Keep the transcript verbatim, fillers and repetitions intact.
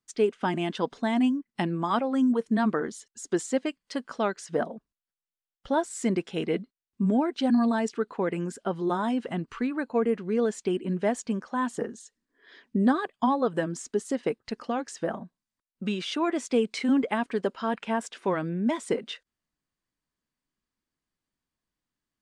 state financial planning and modeling with numbers specific to Clarksville, plus syndicated more generalized recordings of live and pre-recorded real estate investing classes, not all of them specific to Clarksville. Be sure to stay tuned after the podcast for a message